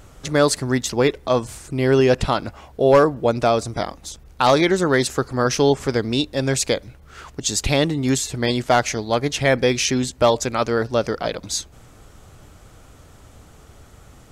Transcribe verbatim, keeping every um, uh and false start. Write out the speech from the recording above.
Males can reach the weight of nearly a ton, or one thousand pounds. Alligators are raised for commercial for their meat and their skin, which is tanned and used to manufacture luggage, handbags, shoes, belts, and other leather items.